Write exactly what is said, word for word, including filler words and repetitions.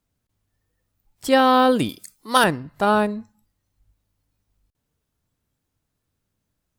家里曼丹。